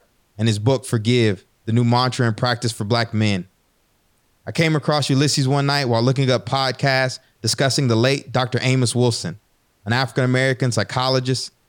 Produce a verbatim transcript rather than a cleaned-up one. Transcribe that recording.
and his book, Forgive, the new mantra and practice for Black men. I came across Ulysses one night while looking up podcasts discussing the late Doctor Amos Wilson, an African-American psychologist